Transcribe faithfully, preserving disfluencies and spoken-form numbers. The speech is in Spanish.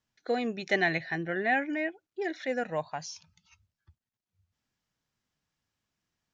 Coinvitan a Alejandro Lerner y Alfredo Rojas.